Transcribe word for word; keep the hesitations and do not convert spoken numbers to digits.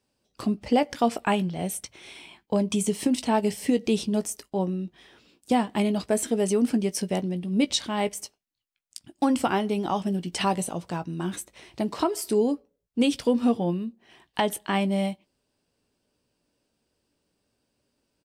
komplett drauf einlässt und diese fünf Tage für dich nutzt, um ja eine noch bessere Version von dir zu werden, wenn du mitschreibst und vor allen Dingen auch, wenn du die Tagesaufgaben machst, dann kommst du nicht drum herum, als eine